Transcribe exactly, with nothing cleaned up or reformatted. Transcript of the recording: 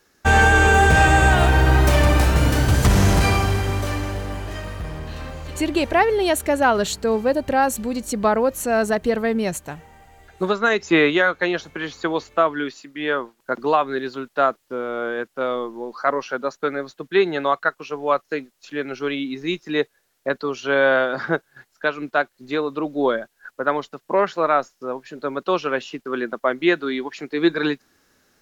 Сергей, правильно я сказала, что в этот раз будете бороться за первое место? Ну, вы знаете, я, конечно, прежде всего ставлю себе как главный результат э, это хорошее, достойное выступление, ну а как уже его оценят члены жюри и зрители, это уже, скажем так, дело другое. Потому что в прошлый раз, в общем-то, мы тоже рассчитывали на победу и, в общем-то, выиграли